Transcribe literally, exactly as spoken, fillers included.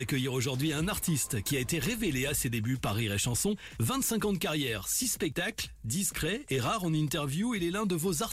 Accueillir aujourd'hui un artiste qui a été révélé à ses débuts par Rire et Chanson. vingt-cinq ans de carrière, six spectacles, discret et rare en interview, il est l'un de vos artistes